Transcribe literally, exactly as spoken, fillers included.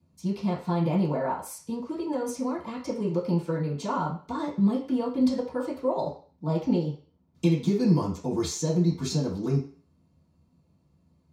you can't find anywhere else, including those who aren't actively looking for a new job, but might be open to the perfect role, like me. In a given month, over seventy percent of LinkedIn